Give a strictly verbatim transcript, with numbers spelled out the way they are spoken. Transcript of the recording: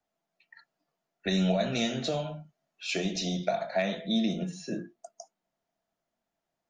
领完年终，随即打开一零四